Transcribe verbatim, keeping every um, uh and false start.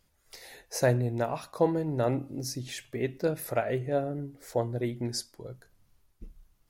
Seine Nachkommen nannten sich später Freiherren von Regensburg.